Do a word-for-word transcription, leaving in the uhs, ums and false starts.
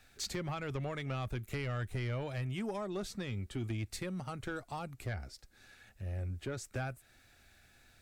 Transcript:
It's Tim Hunter, the Morning Mouth at K R K O, and you are listening to the Tim Hunter Oddcast. And just that